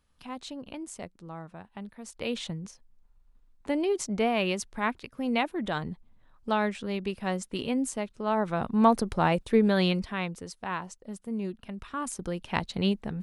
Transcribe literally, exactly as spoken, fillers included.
catching insect larvae and crustaceans. The newt's day is practically never done, largely because the insect larvae multiply three million times as fast as the newt can possibly catch and eat them.